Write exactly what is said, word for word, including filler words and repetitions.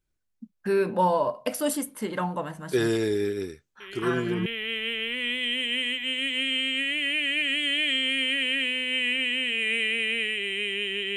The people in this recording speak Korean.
그 뭐 엑소시스트 이런 거 예, 예, 말씀하시는 거죠? 예. 예. 그런 음.